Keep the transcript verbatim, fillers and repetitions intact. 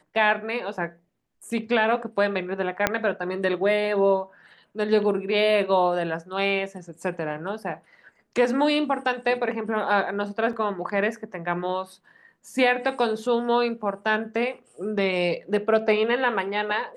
carne, o sea, sí, claro que pueden venir de la carne, pero también del huevo, del yogur griego, de las nueces, etcétera, ¿no? O sea, que es muy importante, por ejemplo, a a nosotras como mujeres que tengamos cierto consumo importante de, de proteína en la mañana,